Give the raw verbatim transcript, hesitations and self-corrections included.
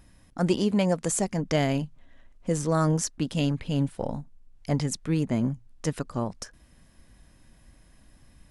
On the evening of the second day, his lungs became painful and his breathing difficult.